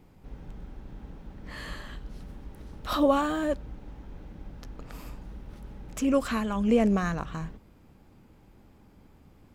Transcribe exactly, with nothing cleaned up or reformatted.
เพราะว่า ที่ลูกค้าร้องเรียนมาเหรอคะ?